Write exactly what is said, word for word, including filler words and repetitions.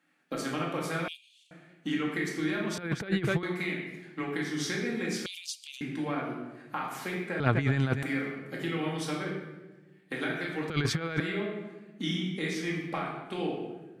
la semana pasada, y lo que estudiamos a detalle fue que lo que sucede en la esfera espiritual afecta a la vida en la tierra. Aquí lo vamos a ver. El ángel fortaleció a Darío y eso impactó